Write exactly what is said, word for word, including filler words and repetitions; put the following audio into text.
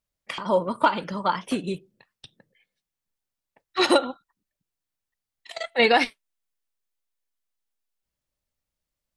好，我们换一个话题。没关系。